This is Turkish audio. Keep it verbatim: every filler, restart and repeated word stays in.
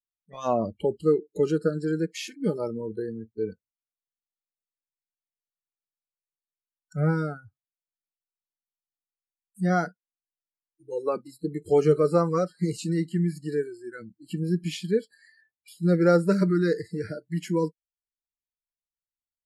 Aa, toplu koca tencerede pişirmiyorlar mı orada yemekleri? Ha, ya vallahi bizde bir koca kazan var. İçine ikimiz gireriz İrem. İkimizi pişirir. Üstüne biraz daha böyle ya bir çuval